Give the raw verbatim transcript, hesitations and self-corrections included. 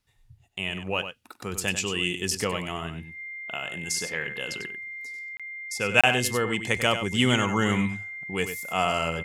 and what potentially is going on uh, in the Sahara Desert. So that is where we pick up with you in a room with uh,